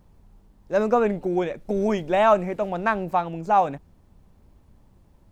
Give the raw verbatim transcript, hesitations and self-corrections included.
แล้วมันก็เป็นกูเนี่ยกูอีกแล้วที่ต้องมานั่งฟังมึงเศร้าเนี่ย